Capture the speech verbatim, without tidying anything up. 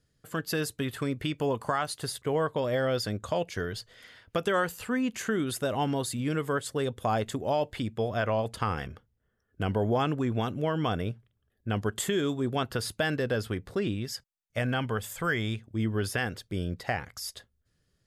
differences between people across historical eras and cultures, but there are three truths that almost universally apply to all people at all time. Number one, we want more money. Number two, we want to spend it as we please. And number three, we resent being taxed.